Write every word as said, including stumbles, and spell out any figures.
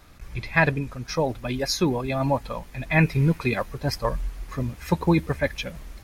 It had been controlled by Yasuo Yamamoto, an anti-nuclear protestor from Fukui Prefecture.